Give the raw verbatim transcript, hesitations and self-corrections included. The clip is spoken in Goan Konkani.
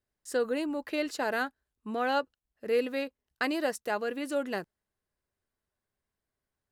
सगळीं मुखेल शारां मळब, रेल्वे आनी रस्त्यावरवीं जोडल्यांत.